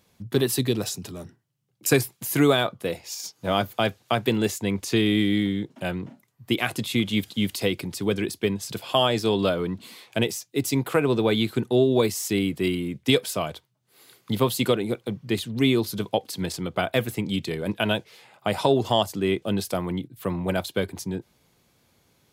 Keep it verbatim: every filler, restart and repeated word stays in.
but it's a good lesson to learn. So throughout this, you know, I've I've I've been listening to um, the attitude you've you've taken to whether it's been sort of highs or low, and and it's it's incredible the way you can always see the the upside. You've obviously got, you've got this real sort of optimism about everything you do, and and I I wholeheartedly understand when you from when I've spoken to